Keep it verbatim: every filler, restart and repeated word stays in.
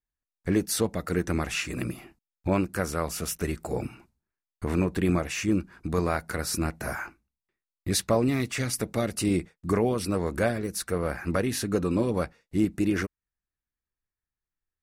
Лицо покрыто морщинами. Он казался стариком. Внутри морщин была краснота. Исполняя часто партии Грозного, Галицкого, Бориса Годунова и переживая